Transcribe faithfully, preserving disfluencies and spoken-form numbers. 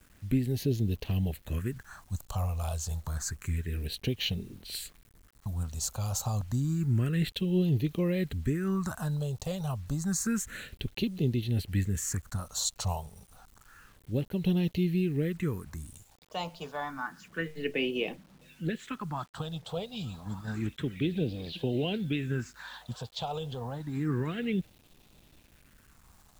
businesses in the time of COVID with paralyzing biosecurity restrictions. We'll discuss how Dee managed to invigorate, build and maintain her businesses to keep the indigenous business sector strong. Welcome to N I T V Radio, Dee. Thank you very much. Pleasure to be here. Let's talk about twenty twenty with uh, your two businesses. For one business, it's a challenge already running